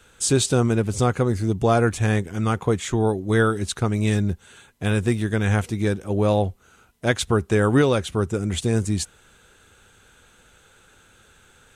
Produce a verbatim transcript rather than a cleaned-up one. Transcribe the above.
system, and if it's not coming through the bladder tank, I'm not quite sure where it's coming in, and I think you're going to have to get a well expert there, a real expert that understands these.